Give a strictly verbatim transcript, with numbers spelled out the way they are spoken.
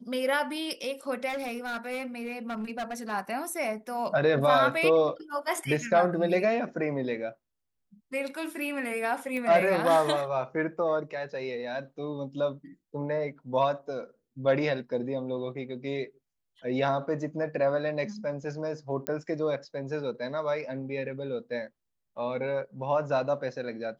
मेरा भी एक होटल है वहां पे, मेरे मम्मी पापा चलाते हैं उसे, तो अरे वाह, वहां पे तो तुम लोगों का स्टे करवा डिस्काउंट दूंगी। मिलेगा या फ्री मिलेगा? बिल्कुल फ्री मिलेगा, फ्री अरे मिलेगा। वाह वाह वाह, फिर तो और क्या चाहिए यार। तू मतलब तुमने एक बहुत बड़ी हेल्प कर दी हम लोगों की, क्योंकि यहाँ पे जितने ट्रेवल एंड एक्सपेंसेस में होटल्स के जो एक्सपेंसेस होते हैं ना भाई, अनबियरेबल होते हैं, और बहुत ज्यादा पैसे लग जाते हैं।